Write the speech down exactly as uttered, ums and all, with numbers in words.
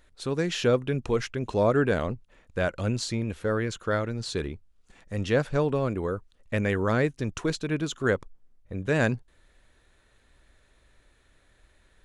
So they shoved and pushed and clawed her down, that unseen nefarious crowd in the city, and Jeff held on to her, and they writhed and twisted at his grip, and then